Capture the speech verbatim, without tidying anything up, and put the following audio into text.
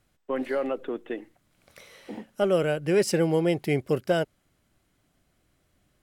Buongiorno a tutti. Allora, deve essere un momento importante.